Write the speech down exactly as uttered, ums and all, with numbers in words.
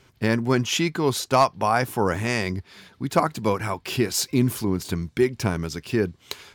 And when Chico stopped by for a hang, we talked about how Kiss influenced him big time as a kid.